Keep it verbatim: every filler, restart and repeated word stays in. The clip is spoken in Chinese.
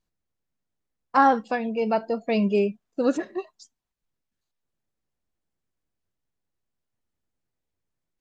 啊，friend gay 吧，就 friend gay 是不是？